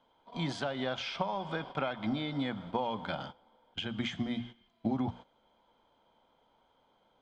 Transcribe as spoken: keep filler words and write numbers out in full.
izajaszowe pragnienie Boga, żebyśmy uruchomili